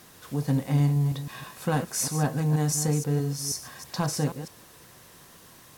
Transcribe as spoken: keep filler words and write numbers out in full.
with an end, flax rattling their sabers, tussock